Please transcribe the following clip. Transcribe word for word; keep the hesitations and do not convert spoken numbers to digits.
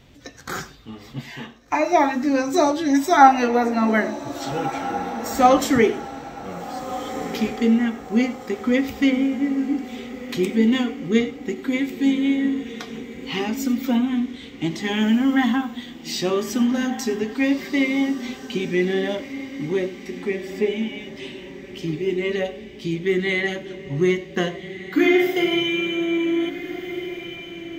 I thought to do a sultry song, it wasn't gonna work. Sultry. Sultry. Keeping up with the Griffin. Keeping up with the Griffin. Have some fun and turn around. Show some love to the Griffin. Keeping it up with the Griffin. Keeping it up, keeping it up with the Griffin.